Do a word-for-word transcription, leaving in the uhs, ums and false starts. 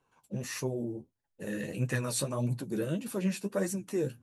um show é, internacional muito grande, foi gente do país inteiro.